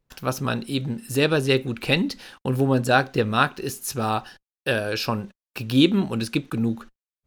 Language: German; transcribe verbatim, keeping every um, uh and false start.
was man eben selber sehr gut kennt und wo man sagt, der Markt ist zwar äh, schon gegeben und es gibt genug